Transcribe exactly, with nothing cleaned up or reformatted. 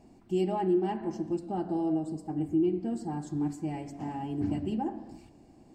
Quiero animar, por supuesto, a todos los establecimientos a sumarse a esta iniciativa